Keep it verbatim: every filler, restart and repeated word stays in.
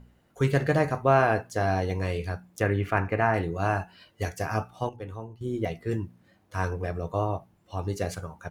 คุยกันก็ได้ครับว่าจะยังไงครับ จะ รีฟัน ก็ได้หรือว่าอยากจะอัปห้องเป็นห้องที่ใหญ่ขึ้น ทางโรงแรมเราก็พร้อมที่จะสนองครับ